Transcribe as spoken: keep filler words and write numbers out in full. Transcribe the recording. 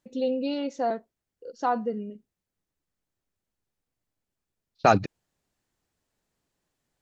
निकलेंगे सात सात दिन में। सात